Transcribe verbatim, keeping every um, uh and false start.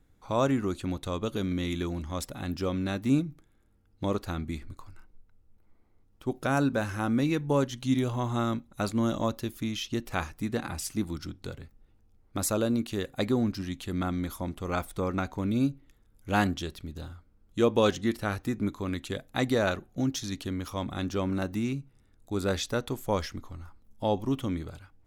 کاری رو که مطابق میل اونهاست انجام ندیم ما رو تنبیه میکنن. تو قلب همه باجگیری ها هم از نوع عاطفیش یه تهدید اصلی وجود داره. مثلا این که اگه اونجوری که من میخوام تو رفتار نکنی رنجت میدم. یا باجگیر تهدید میکنه که اگر اون چیزی که میخوام انجام ندی گذشته تو فاش میکنم، آبروتو میبرم.